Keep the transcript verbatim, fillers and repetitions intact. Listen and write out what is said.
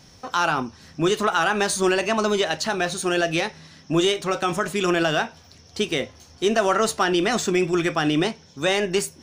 आराम, मुझे थोड़ा आराम महसूस होने लगा, मतलब मुझे अच्छा महसूस होने लग गया, मुझे थोड़ा कंफर्ट फील होने लगा, ठीक है। इन द वाटर, उस पानी में, उस स्विमिंग पूल के पानी में, व्हेन दिस